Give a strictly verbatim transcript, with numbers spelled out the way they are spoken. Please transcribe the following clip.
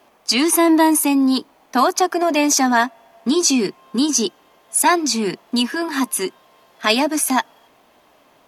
じゅうさんばん線に到着の電車はにじゅうにじさんじゅうにふん発、はやぶさ。